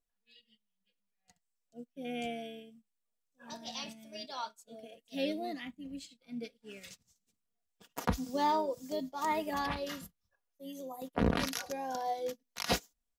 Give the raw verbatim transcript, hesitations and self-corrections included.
Okay. Okay, I have three dogs here. Okay, Kaylin, I think we should end it here. Well, goodbye, guys. Please like and subscribe.